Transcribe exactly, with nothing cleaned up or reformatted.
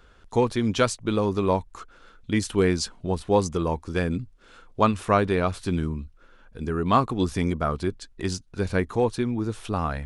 Caught him just below the lock, leastways what was the lock then, one Friday afternoon, and the remarkable thing about it is that I caught him with a fly.